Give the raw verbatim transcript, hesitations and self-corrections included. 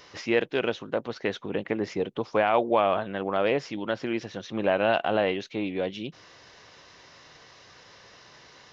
desierto y resulta pues que descubren que el desierto fue agua en alguna vez y hubo una civilización similar a, a la de ellos que vivió allí.